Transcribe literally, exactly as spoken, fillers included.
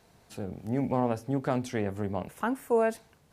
So new, more or less new country every month. Frankfurt.